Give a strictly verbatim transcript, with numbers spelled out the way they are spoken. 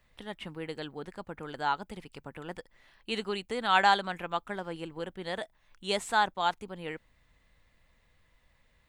எட்டு லட்சம் வீடுகள் ஒதுக்கப்பட்டுள்ளதாக தெரிவிக்கப்பட்டுள்ளது. இதுகுறித்து நாடாளுமன்ற மக்களவையில் உறுப்பினர் எஸ் ஆர் பார்த்திபன் எழு